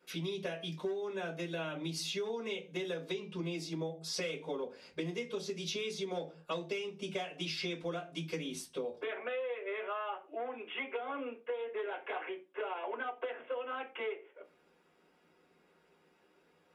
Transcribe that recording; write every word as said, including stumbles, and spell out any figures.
finita icona della missione del ventunesimo secolo. Benedetto sedicesimo, autentica discepola di Cristo. Per me era un gigante della carità, una persona che